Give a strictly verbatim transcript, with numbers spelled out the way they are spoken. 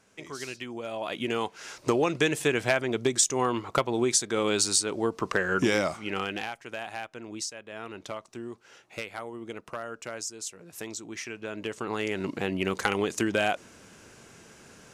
I think we're going to do well. You know, the one benefit of having a big storm a couple of weeks ago is is that we're prepared. Yeah. You know, and after that happened, we sat down and talked through, hey, how are we going to prioritize this, or the things that we should have done differently, and, and you know, kind of went through that.